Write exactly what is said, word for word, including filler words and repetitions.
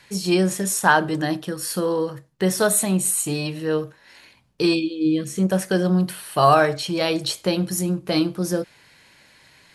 Esses dias você sabe, né, que eu sou pessoa sensível e eu sinto as coisas muito forte, e aí de tempos em tempos eu